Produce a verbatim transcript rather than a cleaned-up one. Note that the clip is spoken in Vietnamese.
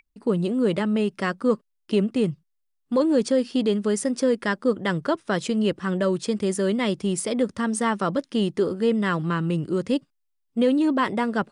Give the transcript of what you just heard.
của những người đam mê cá cược, kiếm tiền. Mỗi người chơi khi đến với sân chơi cá cược đẳng cấp và chuyên nghiệp hàng đầu trên thế giới này thì sẽ được tham gia vào bất kỳ tựa game nào mà mình ưa thích. Nếu như bạn đang gặp